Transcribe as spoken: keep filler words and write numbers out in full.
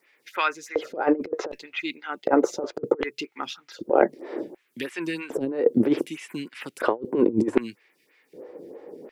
bevor sie sich vor einiger Zeit entschieden hat, ernsthafte Politik machen zu wollen. Wer sind denn seine wichtigsten Vertrauten in diesem